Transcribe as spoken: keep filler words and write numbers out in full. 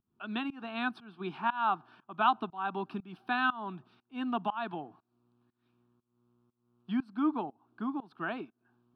many of the answers we have about the Bible can be found in the Bible. Use Google. Google's great.